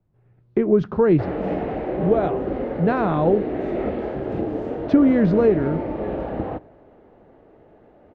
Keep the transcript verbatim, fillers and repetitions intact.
It was crazy. Well, now, two years later,